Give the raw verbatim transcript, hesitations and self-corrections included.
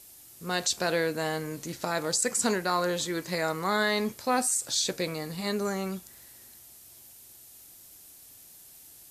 Much better than the five or six hundred dollars you would pay online, plus shipping and handling.